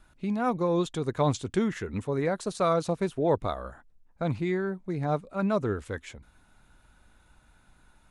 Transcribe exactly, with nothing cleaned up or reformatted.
He now goes to the Constitution for the exercise of his war power, and here we have another fiction.